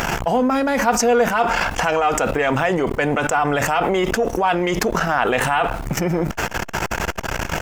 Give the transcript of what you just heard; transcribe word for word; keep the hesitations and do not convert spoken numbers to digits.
อ๋อไม่ไม่ครับเชิญเลยครับทางเราจัดเตรียมให้อยู่เป็นประจำเลยครับมีทุกวันมีทุกหาดเลยครับ